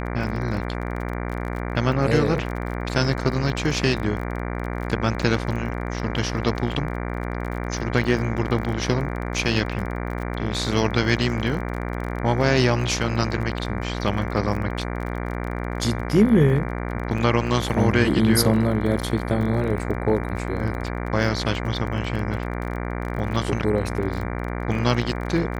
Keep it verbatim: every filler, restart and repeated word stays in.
Yani illa ki. Hemen arıyorlar. Ee, Bir tane kadın açıyor şey diyor. İşte ben telefonu şurada şurada buldum. Şurada gelin burada buluşalım. Şey yapayım. E, size orada vereyim diyor. Ama bayağı yanlış yönlendirmek içinmiş. Zaman kazanmak için. ciddi mi? Bunlar ondan sonra Kanka oraya gidiyor. insanlar gerçekten var ya çok korkunç ya. Evet. Bayağı saçma sapan şeyler. Ondan sonra Çok uğraştırıcı. bunlar gitti.